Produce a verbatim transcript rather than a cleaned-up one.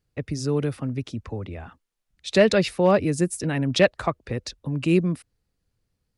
Episode von Wikipedia. Stellt euch vor, ihr sitzt in einem Jet-Cockpit, umgeben